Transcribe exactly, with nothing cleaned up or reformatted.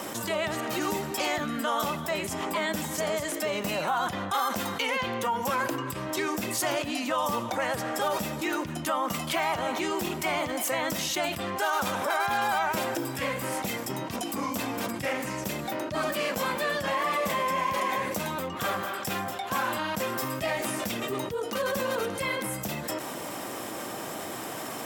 stares you in the face and says, baby, uh, uh, it don't work. You say your prayers, though you don't care. You dance and shake the hurt. Dance, ooh, dance, boogie wonderland. Ha, ha, dance, ooh, ooh, dance.